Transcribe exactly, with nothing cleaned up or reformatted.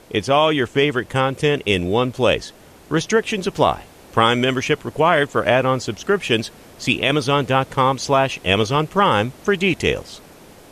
It's all your favorite content in one place. Restrictions apply. Prime membership required for add-on subscriptions. See Amazon dot com slash Amazon Prime for details.